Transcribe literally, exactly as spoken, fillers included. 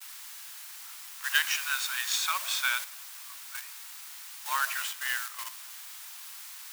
Prediction is a subset of the larger sphere of